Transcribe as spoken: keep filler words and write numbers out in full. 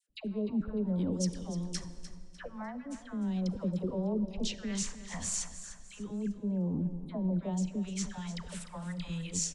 It was cold. The Marvin side of the old picturesqueness, the old gloom, and the grassy wasteland of former days.